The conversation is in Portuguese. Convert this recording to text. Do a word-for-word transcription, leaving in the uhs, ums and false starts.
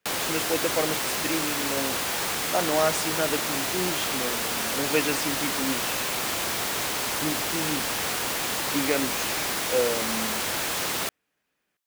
nas plataformas de streaming não, ah, não há assim nada que me puxe, não, não vejo assim títulos que, que digamos, um,